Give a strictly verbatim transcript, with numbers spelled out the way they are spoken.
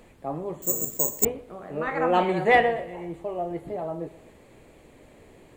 Quand vous sortez, ouais, la misère, il faut la laisser à la maison.